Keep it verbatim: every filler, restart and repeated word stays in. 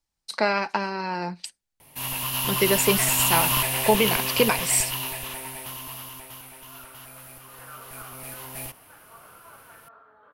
Buscar a manteiga sem sal. Combinado. O que mais?